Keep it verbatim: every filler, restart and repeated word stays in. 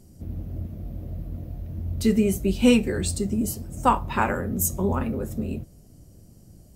Do these behaviors, do these thought patterns align with me?